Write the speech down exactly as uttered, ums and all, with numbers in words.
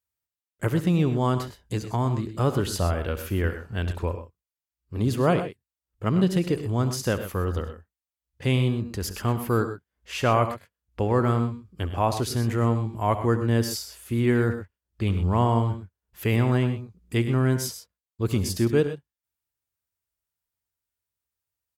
Everything you want is on the other side of fear, end quote. And he's right, but I'm going to take it one step further. Pain, discomfort, shock, boredom, imposter syndrome, awkwardness, fear, being wrong, failing, ignorance, looking stupid.